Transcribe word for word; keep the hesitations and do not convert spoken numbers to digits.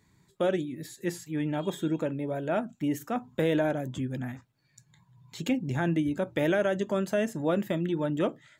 पर इस, इस योजना को शुरू करने वाला देश का पहला राज्य बना है। ठीक है, ध्यान दीजिएगा, पहला राज्य कौन सा है? One family one job.